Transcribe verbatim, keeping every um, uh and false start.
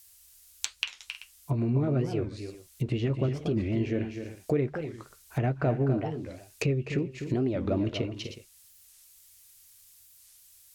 Omu mwabazyo nitwijja kuba tutiineyo enjura kureka hariho akabunda k'ebicu n'omuyaga mukye.